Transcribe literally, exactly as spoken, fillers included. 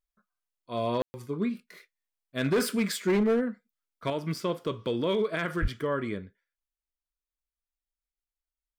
of the week. And this week's streamer calls himself the Below Average Guardian.